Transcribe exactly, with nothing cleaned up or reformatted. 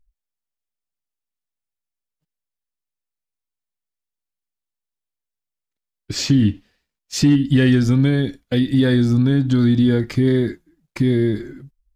Sí, sí, y ahí es donde, ahí- y ahí es donde yo diría que, que